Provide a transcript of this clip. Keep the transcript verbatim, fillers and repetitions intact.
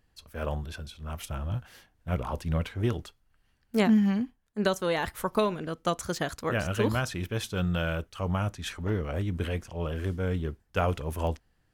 Ja, dan is het een nabestaande. Nou, dat had hij nooit gewild. Ja, mm-hmm. En dat wil je eigenlijk voorkomen, dat dat gezegd wordt. Ja, een reanimatie is best een uh, traumatisch gebeuren. Hè? Je breekt allerlei ribben, je duwt overal